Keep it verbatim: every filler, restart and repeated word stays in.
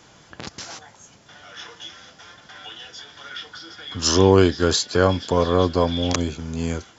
джой гостям пора домой нет